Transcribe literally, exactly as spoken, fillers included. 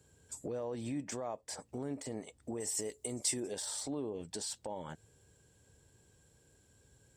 Well, you dropped Linton with it into a slough of despond.